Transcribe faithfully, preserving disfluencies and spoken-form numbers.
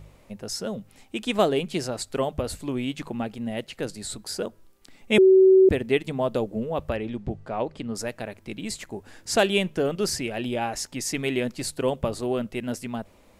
equivalentes às trompas fluídico-magnéticas de sucção. Em perder de modo algum o aparelho bucal que nos é característico, salientando-se, aliás, que semelhantes trompas ou antenas de matéria